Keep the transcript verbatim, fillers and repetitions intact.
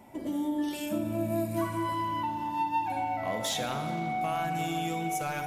好想把你拥在